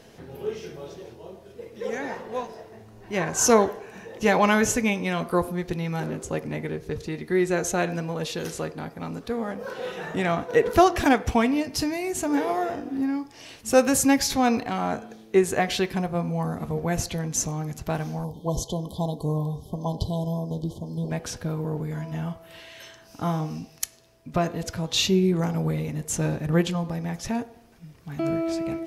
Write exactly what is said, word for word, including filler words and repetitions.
Yeah, well, yeah, so, yeah, when I was singing, you know, Girl from Ipanema, and it's like negative fifty degrees outside, and the militia is like knocking on the door, and, you know, it felt kind of poignant to me somehow, you know. So this next one uh, is actually kind of a more of a Western song. It's about a more Western kind of girl from Montana, or maybe from New Mexico, where we are now. Um, but it's called She Ran Away, and it's uh, an original by Max Hatt. My lyrics again.